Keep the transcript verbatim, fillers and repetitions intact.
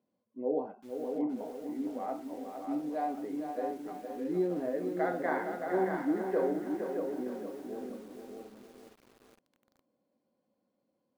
ngũ hành kim một thủy hỏa thổ kim gan tỵ tế liên hệ với cả cả vũ trụ